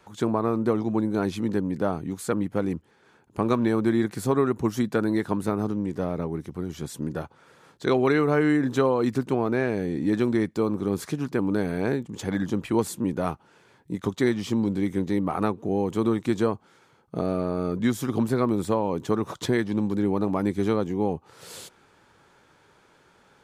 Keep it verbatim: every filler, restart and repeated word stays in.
걱정 많았는데 얼굴 보니까 안심이 됩니다. 육삼이팔 님 반갑네요. 늘 이렇게 서로를 볼 수 있다는 게 감사한 하루입니다. 라고 이렇게 보내주셨습니다. 제가 월요일, 화요일 저 이틀 동안에 예정되어 있던 그런 스케줄 때문에 좀 자리를 좀 비웠습니다. 이 걱정해 주신 분들이 굉장히 많았고 저도 이렇게 저 어, 뉴스를 검색하면서 저를 걱정해 주는 분들이 워낙 많이 계셔가지고